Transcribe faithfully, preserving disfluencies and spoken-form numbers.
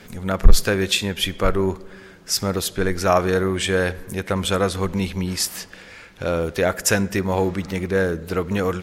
V naprosté většině případů jsme dospěli k závěru, že je tam řada shodných míst. Ty akcenty mohou být někde drobně